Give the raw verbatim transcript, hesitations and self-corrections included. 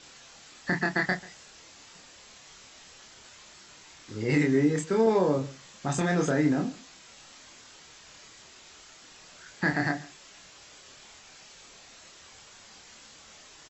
Eh, estuvo más o menos ahí, ¿no?